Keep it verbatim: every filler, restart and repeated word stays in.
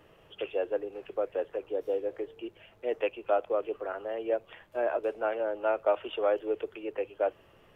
उसका जायजा लेने के बाद फैसला किया जाएगा कि इसकी तहकीकात को आगे बढ़ाना है या अगर ना ना काफ़ी शवाहिद हुए तो फिर ये तहकीकात